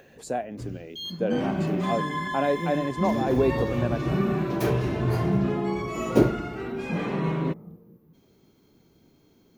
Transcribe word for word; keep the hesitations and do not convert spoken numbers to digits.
upsetting to me that it actually, I, and, I, and it's not that I wake up and then I